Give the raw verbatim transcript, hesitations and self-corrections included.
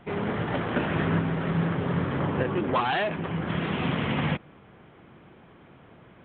This is Wyatt.